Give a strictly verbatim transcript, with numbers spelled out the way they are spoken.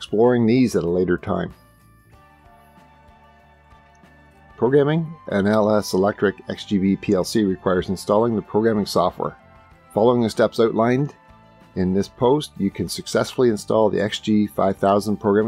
exploring these at a later time. Programming an L S Electric X G B P L C requires installing the programming software. Following the steps outlined in this post, you can successfully install the X G five thousand programming